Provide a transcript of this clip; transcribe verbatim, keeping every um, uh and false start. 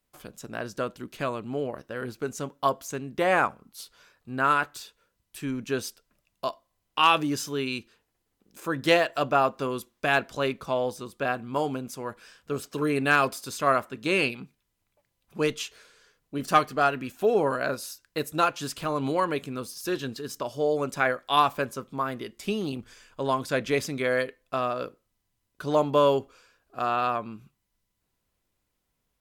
and that is done through Kellen Moore. There has been some ups and downs, not to just uh, obviously forget about those bad play calls, those bad moments, or those three and outs to start off the game, which we've talked about it before, as it's not just Kellen Moore making those decisions, it's the whole entire offensive-minded team alongside Jason Garrett, uh, Colombo, um,